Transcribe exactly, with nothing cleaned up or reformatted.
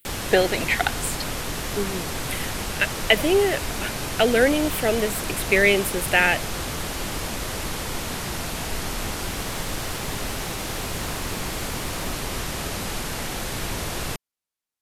building trust? Mm-hmm. I think a learning from this experience is that